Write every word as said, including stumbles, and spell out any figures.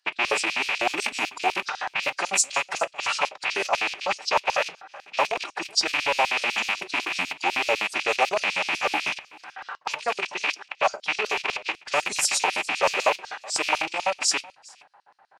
Maksudnya boleh diukur bukan setakat tahap kekayaan telah dicapai, namun kekencian memang yang juga turut diukur melalui kegagalan yang dilalui. Yang penting, tak kira berapa kali sesuatu itu gagal, semangat